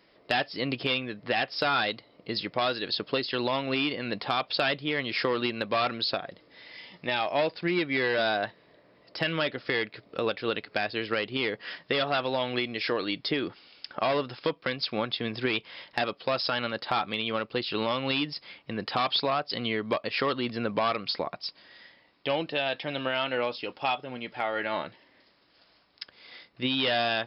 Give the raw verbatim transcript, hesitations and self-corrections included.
That's indicating that that side is your positive. So place your long lead in the top side here and your short lead in the bottom side. Now all three of your uh, ten microfarad electrolytic capacitors right here, they all have a long lead and a short lead too. All of the footprints, one, two, and three, have a plus sign on the top, meaning you want to place your long leads in the top slots and your short leads in the bottom slots. Don't uh, turn them around or else you'll pop them when you power it on. The uh,